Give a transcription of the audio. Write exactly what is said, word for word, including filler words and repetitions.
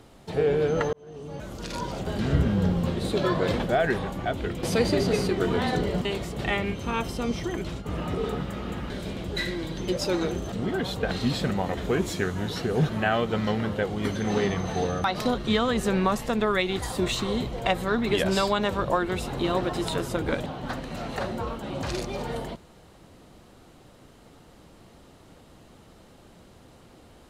Mm, it's super good. That is a pepper. Soy sauce is super good too. And have some shrimp. It's so good. We are stacked a decent amount of plates here in Lucille. Now the moment that we have been waiting for. I feel eel is the most underrated sushi ever because yes. no one ever orders eel, but it's just so good.